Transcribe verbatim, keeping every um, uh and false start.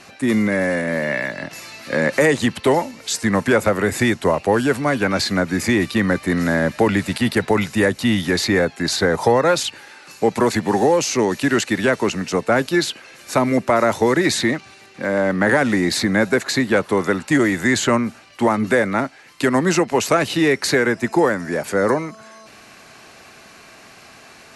την ε, ε, Αίγυπτο, στην οποία θα βρεθεί το απόγευμα για να συναντηθεί εκεί με την ε, πολιτική και πολιτιακή ηγεσία της ε, χώρας. Ο Πρωθυπουργός, ο κύριος Κυριάκος Μητσοτάκης, θα μου παραχωρήσει ε, μεγάλη συνέντευξη για το δελτίο ειδήσεων του Αντένα και νομίζω πως θα έχει εξαιρετικό ενδιαφέρον.